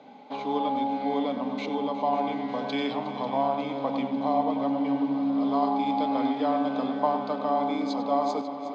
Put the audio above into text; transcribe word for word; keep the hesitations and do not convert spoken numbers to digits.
शूलनिर्मूलनं भजेऽहं भवानी पतिं भावगम्यं कलातीतकल्याणकल्पान्तकारी सदा